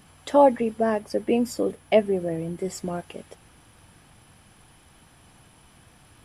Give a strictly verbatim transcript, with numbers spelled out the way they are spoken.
Tawdry bags are being sold everywhere in this market.